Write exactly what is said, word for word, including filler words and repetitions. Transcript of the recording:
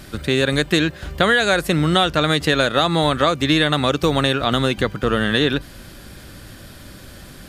செய்தியரங்கத்தில் தமிழக அரசின் முன்னாள் தலைமைச் செயலர் ராம்மோகன் ராவ் திடீரென மருத்துவமனையில் அனுமதிக்கப்பட்டுள்ள நிலையில்